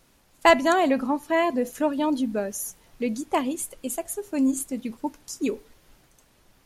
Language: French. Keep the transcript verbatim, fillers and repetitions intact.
Fabien est le grand frère de Florian Dubos, le guitariste et saxophoniste du groupe Kyo.